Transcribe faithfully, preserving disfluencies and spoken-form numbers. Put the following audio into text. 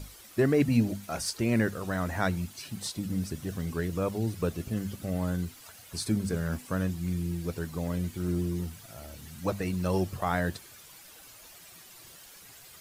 there may be a standard around how you teach students at different grade levels, but depends upon the students that are in front of you, what they're going through, uh, what they know prior to.